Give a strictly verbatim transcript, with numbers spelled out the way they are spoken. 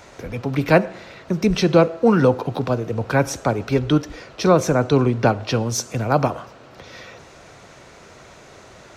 republicani, în timp ce doar un loc ocupat de democrați pare pierdut, cel al senatorului Doug Jones în Alabama.